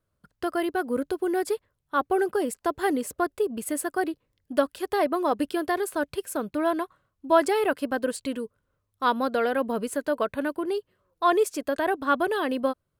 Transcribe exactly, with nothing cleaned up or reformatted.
ମୁକ୍ତ କରିବା ଗୁରୁତ୍ୱପୂର୍ଣ୍ଣ ଯେ ଆପଣଙ୍କ ଇସ୍ତଫା ନିଷ୍ପତ୍ତି, ବିଶେଷ କରି ଦକ୍ଷତା ଏବଂ ଅଭିଜ୍ଞତାର ସଠିକ୍ ସନ୍ତୁଳନ ବଜାୟ ରଖିବା ଦୃଷ୍ଟିରୁ, ଆମ ଦଳର ଭବିଷ୍ୟତ ଗଠନକୁ ନେଇ ଅନିଶ୍ଚିତତାର ଭାବନା ଆଣିବ।